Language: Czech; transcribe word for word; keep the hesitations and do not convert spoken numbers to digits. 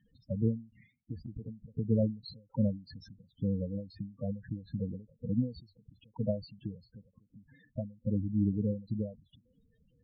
Saben que siempre dělají se konají se si prostě zavolali si kámoši, si dovolili a podobně, si se prostě jako dál si čuje, tam tady vidí video, to dělá prostě